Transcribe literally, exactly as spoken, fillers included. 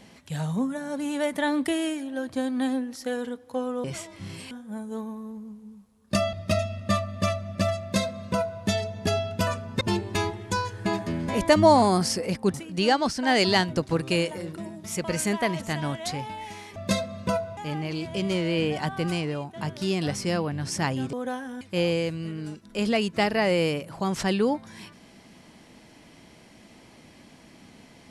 que ahora vive tranquilo ya en el cerco. Estamos, digamos, un adelanto porque se presentan esta noche en el N D Ateneo, aquí en la ciudad de Buenos Aires. Eh, es la guitarra de Juan Falú.